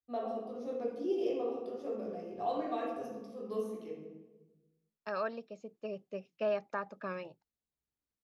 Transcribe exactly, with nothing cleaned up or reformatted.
ما باحط له شوربة كتير، يا إما باحط له شوربة قليل، عمري ما عرفت أضبطه في النُص كده. أقول لِك يا ستي التركاية بتاعته كمان.